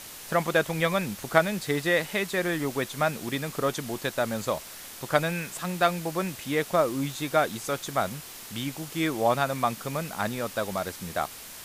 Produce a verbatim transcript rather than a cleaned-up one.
트럼프 대통령은 북한은 제재 해제를 요구했지만 우리는 그러지 못했다면서 북한은 상당 부분 비핵화 의지가 있었지만 미국이 원하는 만큼은 아니었다고 말했습니다.